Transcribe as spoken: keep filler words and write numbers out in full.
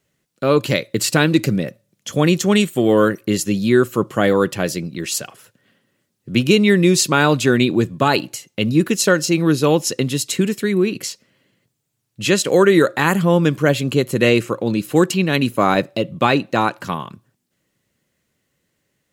Okay, it's time to commit. twenty twenty-four is the year for prioritizing yourself. Begin your new smile journey with Byte, and you could start seeing results in just two to three weeks. Just order your at-home impression kit today for only fourteen ninety-five at byte dot com.